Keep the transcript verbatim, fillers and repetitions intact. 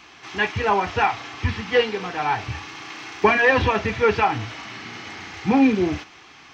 na kila wasaa tusijenge madaraja. Bwana Yesu asifiwe sana. Mungu